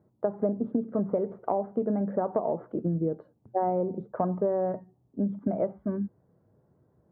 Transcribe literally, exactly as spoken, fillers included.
dass wenn ich nicht von selbst aufgebe, mein Körper aufgeben wird. Weil ich konnte nichts mehr essen.